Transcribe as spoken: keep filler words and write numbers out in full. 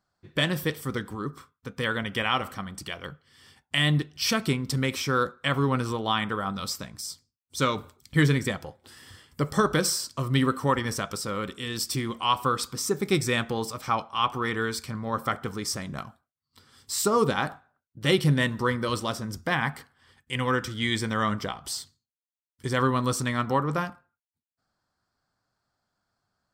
benefit for the group that they're going to get out of coming together, and checking to make sure everyone is aligned around those things. So here's an example. The purpose of me recording this episode is to offer specific examples of how operators can more effectively say no, so that they can then bring those lessons back in order to use in their own jobs. Is everyone listening on board with that?